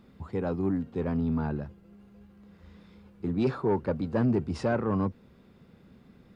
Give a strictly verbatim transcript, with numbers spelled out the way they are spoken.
mujer adúltera ni mala. El viejo capitán de Pizarro no